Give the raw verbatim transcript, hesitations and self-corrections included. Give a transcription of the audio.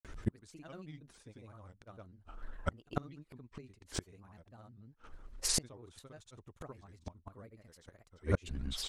It was the only good thing I have done, and the only completed thing I have done, since I was first surprised by my great expectations.